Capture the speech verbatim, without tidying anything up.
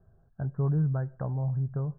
and produced by Tomohito